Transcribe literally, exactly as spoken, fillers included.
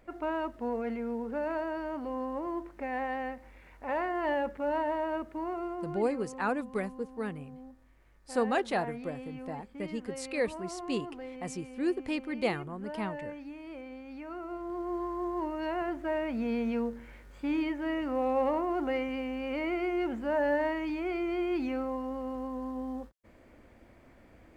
По полю голубка, а по полю... The boy was out of breath with running. So much out of breath, in fact, that he could scarcely speak as he threw the paper down on the counter.